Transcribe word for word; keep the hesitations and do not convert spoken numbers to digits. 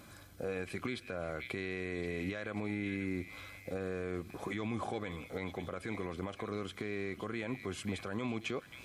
eh, ciclista que ya era muy eh, yo muy joven en comparación con los demás corredores que corrían, pues me extrañó mucho